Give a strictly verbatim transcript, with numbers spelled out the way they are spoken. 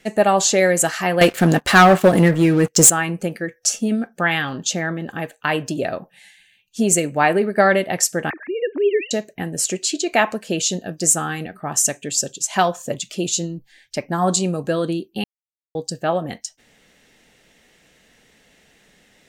tip that I'll share is a highlight from the powerful interview with design thinker Tim Brown, chairman of IDEO. He's a widely regarded expert on creative leadership and the strategic application of design across sectors such as health, education, technology, mobility, and development.